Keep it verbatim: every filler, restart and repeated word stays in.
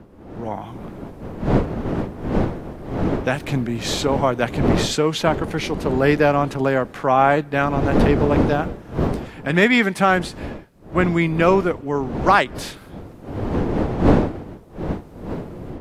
wrong. That can be so hard. That can be so sacrificial to lay that on, to lay our pride down on that table like that. And maybe even times when we know that we're right,